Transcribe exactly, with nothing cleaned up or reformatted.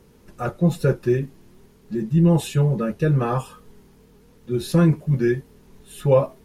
À constater les dimensions d'un calmar de cinq coudées, soit